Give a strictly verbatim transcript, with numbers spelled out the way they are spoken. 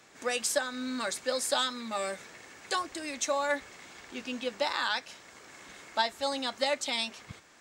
break something or spill something or don't do your chore, you can give back by filling up their tank.